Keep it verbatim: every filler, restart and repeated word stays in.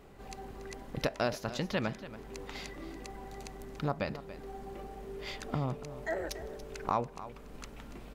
Uite, ăsta, ce-mi trebuie? La bed. Ah. Au.